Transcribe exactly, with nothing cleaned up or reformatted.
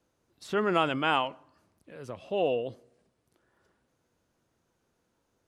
Sermon on the Mount as a whole